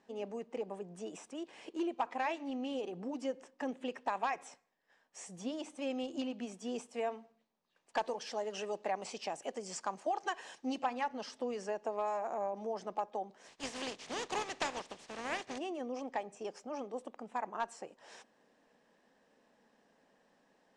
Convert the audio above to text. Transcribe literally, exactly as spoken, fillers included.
будет требовать действий или, по крайней мере, будет конфликтовать с действиями или бездействием, в которых человек живет прямо сейчас. Это дискомфортно, непонятно, что из этого э, можно потом извлечь. Ну и кроме того, чтобы сформировать мнение, нужен контекст, нужен доступ к информации.